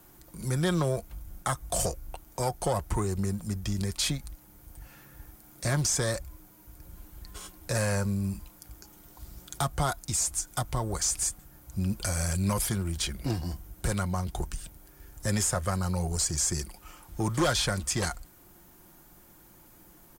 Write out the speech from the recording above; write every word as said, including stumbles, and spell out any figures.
meneno akọ oko apre me di n'achi em say um upper east upper west uh, northern region mm-hmm. Penamankobi any savannah no wo say say no odu Ashanti a